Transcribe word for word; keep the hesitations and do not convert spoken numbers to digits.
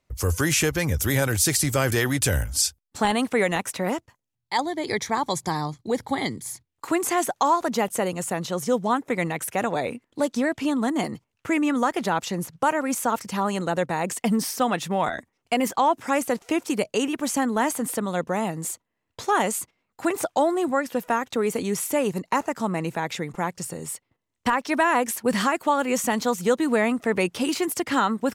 for free shipping and three sixty-five day returns. Planning for your next trip? Elevate your travel style with Quince. Quince has all the jet-setting essentials you'll want for your next getaway, like European linen, premium luggage options, buttery soft Italian leather bags, and so much more. And is all priced at fifty to eighty percent less than similar brands. Plus, Quince only works with factories that use safe and ethical manufacturing practices. Pack your bags with high-quality essentials you'll be wearing for vacations to come with